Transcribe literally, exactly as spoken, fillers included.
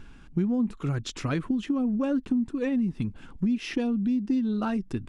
We won't grudge trifles. You are welcome to anything. We shall be delighted.